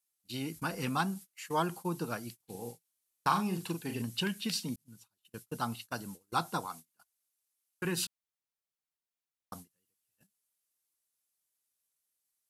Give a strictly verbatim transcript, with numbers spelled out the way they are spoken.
에만 큐알코드가 있고 당일 투표지는 절취성이 있는 사실을 그 당시까지 몰랐다고 합니다. 그래서